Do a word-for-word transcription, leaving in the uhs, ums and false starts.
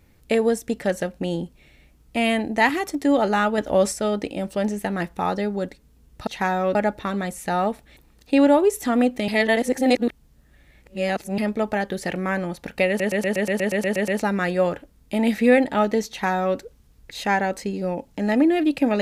it was because of me. And that had to do a lot with also the influences that my father would put child upon myself. He would always tell me things. Ejemplo para tus hermanos, porque eres, eres, eres, eres la mayor. And if you're an eldest child, shout out to you. And let me know if you can relate.